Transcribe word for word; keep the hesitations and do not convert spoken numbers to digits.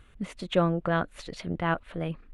Mister John glanced at him doubtfully.